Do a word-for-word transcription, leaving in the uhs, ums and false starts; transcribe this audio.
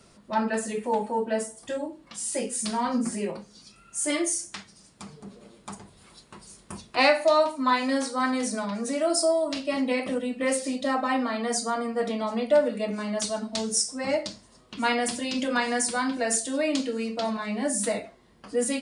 one plus three, four, four plus two, six, non-zero. Since f of minus one is non-zero, so we can dare to replace theta by minus one in the denominator. We'll get minus one whole square, minus three into minus one plus two into e power minus z. This is